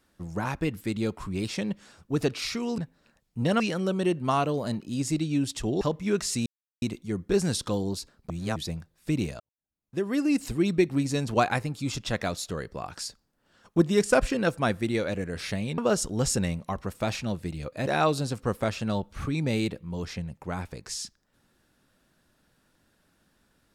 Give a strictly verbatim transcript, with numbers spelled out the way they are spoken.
rapid video creation with a truly none of the unlimited model and easy-to-use tool help you exceed your business goals by using video. There are really three big reasons why I think you should check out Storyblocks. With the exception of my video editor, Shane, none of us listening are professional video and thousands of professional pre-made motion graphics.